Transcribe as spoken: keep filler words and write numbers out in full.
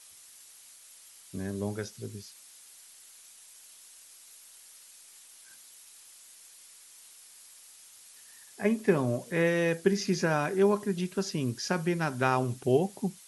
né? Longas tradições. Ah, então, é, precisa, eu acredito assim, saber nadar um pouco,